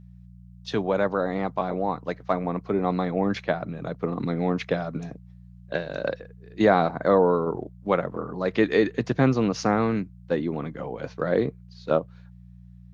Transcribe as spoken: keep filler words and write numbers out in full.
to whatever amp I want. Like if I want to put it on my orange cabinet, I put it on my orange cabinet. Uh, yeah, or whatever. Like it, it, it depends on the sound that you want to go with, right? So